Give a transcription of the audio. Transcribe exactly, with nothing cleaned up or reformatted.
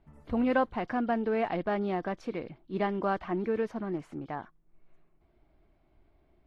동유럽 발칸반도의 알바니아가 칠 일 이란과 단교를 선언했습니다.